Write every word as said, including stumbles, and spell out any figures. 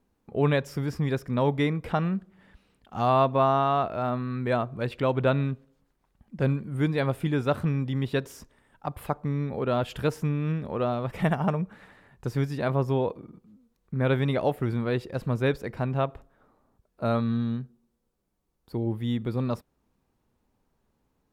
ohne jetzt zu wissen, wie das genau gehen kann. Aber ähm, ja, weil ich glaube, dann, dann würden sich einfach viele Sachen, die mich jetzt abfacken oder stressen oder keine Ahnung, das würde sich einfach so mehr oder weniger auflösen, weil ich erstmal selbst erkannt habe, ähm, so wie besonders